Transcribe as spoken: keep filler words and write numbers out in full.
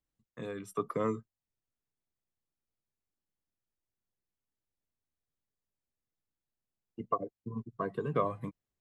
É, eles tocando. E parque, e parque é legal, hein?